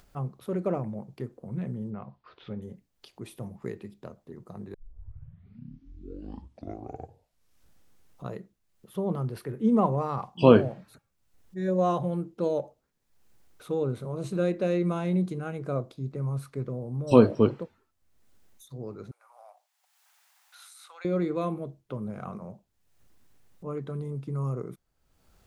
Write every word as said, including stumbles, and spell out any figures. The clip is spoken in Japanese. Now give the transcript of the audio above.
あ、それからはもう結構ね、みんな普通に聞く人も増えてきたっていう感じで。はい。そうなんですけど、今ははい。もう、それは本当、そうですね。私大体毎日何か聞いてますけど、はい。はい。もうほとんどそうですね。それよりはもっとね、あの、割と人気のある